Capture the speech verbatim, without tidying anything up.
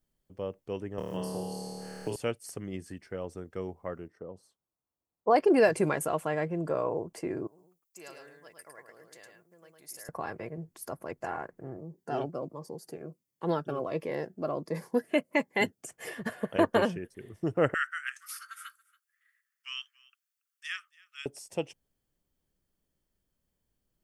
about building up muscles. We'll start some easy trails and go harder trails. Well, I can do that too myself. Like I can go to the other like a regular gym and like do stair climbing and stuff like that, and that'll yeah. build muscles too. I'm not gonna yeah. like it, but I'll do it. I appreciate you. Well, yeah, let's touch